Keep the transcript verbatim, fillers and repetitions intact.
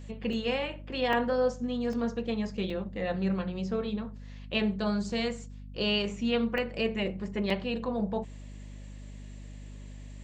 crié criando dos niños más pequeños que yo, que eran mi hermano y mi sobrino. Entonces, eh, siempre eh, te- pues tenía que ir como un poco